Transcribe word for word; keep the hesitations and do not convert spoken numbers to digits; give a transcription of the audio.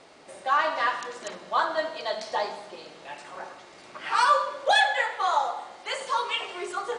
Sky Masterson won them in a dice game. That's correct. How wonderful! This told me the results of